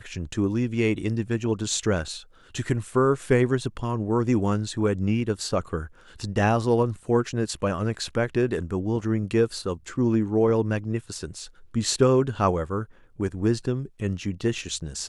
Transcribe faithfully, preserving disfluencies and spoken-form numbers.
action to alleviate individual distress, to confer favors upon worthy ones who had need of succor, to dazzle unfortunates by unexpected and bewildering gifts of truly royal magnificence, bestowed, however, with wisdom and judiciousness.